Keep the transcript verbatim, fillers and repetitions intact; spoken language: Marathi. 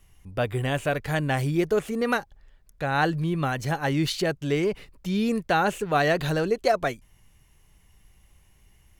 बघण्यासारखा नाहीये तो सिनेमा. काल मी माझ्या आयुष्यातले तीन तास वाया घालवले त्यापायी.